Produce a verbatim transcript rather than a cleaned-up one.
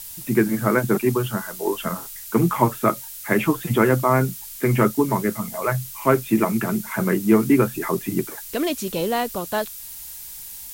節嘅政策咧，就基本上係冇上去。咁確實係促使咗一班正在觀望嘅朋友咧，開始諗緊係咪要呢個時候置業嘅。咁你自己咧覺得？